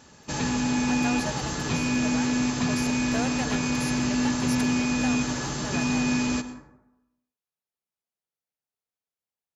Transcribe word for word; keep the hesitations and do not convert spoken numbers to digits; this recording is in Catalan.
causa de la crisi global, el sector de la motocicleta experimenta una gran davallada.